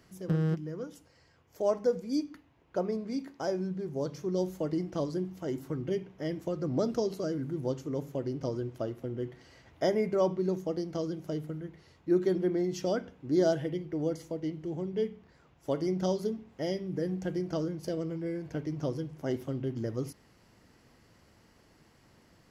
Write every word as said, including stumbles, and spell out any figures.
seventy levels. For the week, coming week, I will be watchful of fourteen thousand five hundred, and for the month also I will be watchful of fourteen thousand five hundred. Any drop below fourteen thousand five hundred, you can remain short. We are heading towards fourteen thousand two hundred, fourteen thousand, and then thirteen thousand seven hundred and thirteen thousand five hundred levels.